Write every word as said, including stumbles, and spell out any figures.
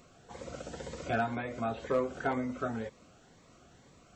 Can I make my stroke coming from the